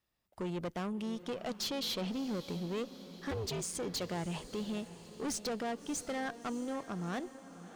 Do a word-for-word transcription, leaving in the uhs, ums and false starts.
کو یہ بتاؤں گی کہ اچھے شہری ہوتے ہوئے ہم جس جگہ رہتے ہیں اس جگہ کس طرح امن و امان